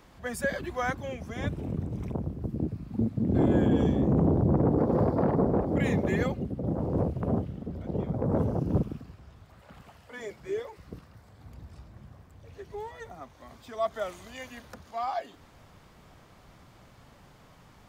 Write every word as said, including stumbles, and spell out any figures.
Pensei, eu digo, é com o vento, é, prendeu, aqui, ó, prendeu, que coisa, rapaz, tilapiazinha de pai.